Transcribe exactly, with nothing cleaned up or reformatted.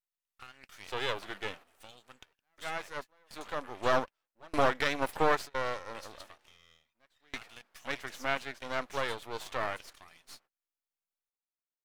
So yeah, it was a good game. Guys, uh, still come for, well, one more game, of course. Uh, uh, next week, Matrix Magics and then Players will start.